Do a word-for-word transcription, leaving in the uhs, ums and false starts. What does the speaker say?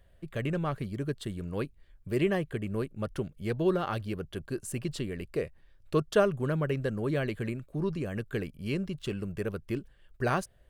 கடினமாக இறுகச் செய்யும் நோய், வெறிநாய்க்கடி நோய் மற்றும் எபோலா ஆகியவற்றுக்கு சிகிச்சை அளிக்க, தொற்றால் குணமடைந்த நோயாளிகளின் குருதி அணுக்களை ஏந்திச் செல்லும் திரவத்தில் பிளாஸ்மா.